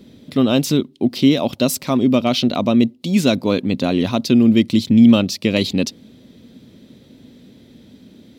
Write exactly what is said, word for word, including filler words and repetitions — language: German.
und Einzel, okay, auch das kam überraschend, aber mit dieser Goldmedaille hatte nun wirklich niemand gerechnet.